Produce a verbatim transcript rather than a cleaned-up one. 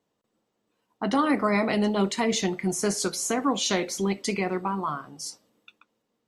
A diagram in the notation consists of several shapes linked together by lines.